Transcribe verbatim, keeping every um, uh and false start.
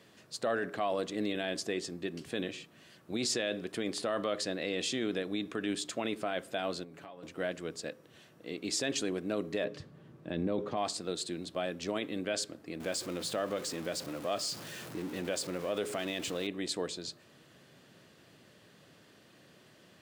started college in the United States and didn't finish. We said between Starbucks and A S U that we'd produce twenty-five thousand college graduates at essentially with no debt and no cost to those students by a joint investment, the investment of Starbucks, the investment of us, the investment of other financial aid resources.